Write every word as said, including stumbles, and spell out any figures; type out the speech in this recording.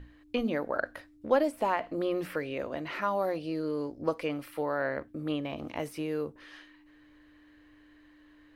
in your work. What does that mean for you, and how are you looking for meaning as you